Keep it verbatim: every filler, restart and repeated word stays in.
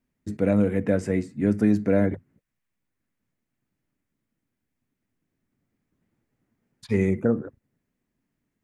Esperando el G T A seis. Yo estoy esperando. Sí, creo que